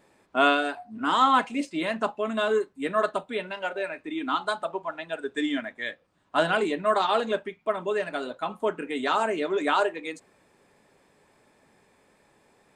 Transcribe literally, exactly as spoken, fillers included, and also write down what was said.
நான் அட்லீஸ்ட் ஏன் தப்புன்னு என்னோட தப்பு என்னங்கிறது எனக்கு தெரியும், நான் தான் தப்பு பண்ணேங்கிறது தெரியும் எனக்கு. அதனால என்னோட ஆளுங்களை பிக் பண்ணும்போது எனக்கு அதுல கம்ஃபர்ட் இருக்கு. யாரை எவ்வளவு யாருக்கு அகேன்ஸ்ட்